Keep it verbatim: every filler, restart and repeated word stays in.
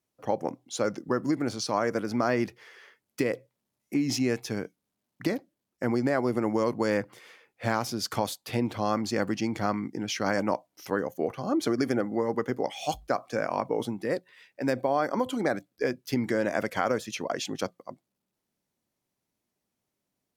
problem. So we live in a society that has made debt easier to get, and we now live in a world where houses cost ten times the average income in Australia, not three or four times. So we live in a world where people are hocked up to their eyeballs in debt, and they're buying. I'm not talking about a, a Tim Gurner avocado situation, which I, I